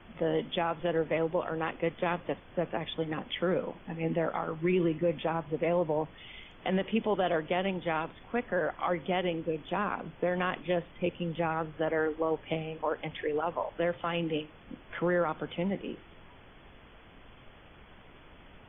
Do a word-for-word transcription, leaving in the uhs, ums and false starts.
the jobs that are available are not good jobs. That's, that's actually not true. I mean, there are really good jobs available, and the people that are getting jobs quicker are getting good jobs. They're not just taking jobs that are low paying or entry level. They're finding career opportunities.